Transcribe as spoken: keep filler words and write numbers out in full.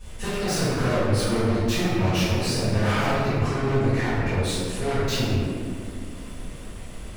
Thickness of curves will be two bushels and their height including the capitals fourteen.